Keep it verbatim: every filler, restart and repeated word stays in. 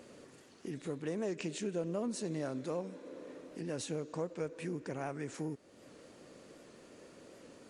Il problema è che Giuda non se ne andò e la sua colpa più grave fu